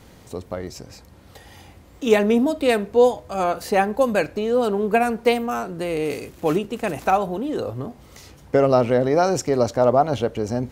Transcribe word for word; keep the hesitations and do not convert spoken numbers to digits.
estos países. Y al mismo tiempo uh, se han convertido en un gran tema de política en Estados Unidos, ¿no? Pero la realidad es que las caravanas representan